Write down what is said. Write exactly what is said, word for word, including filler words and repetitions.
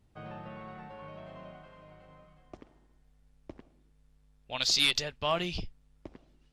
Want to see a dead body?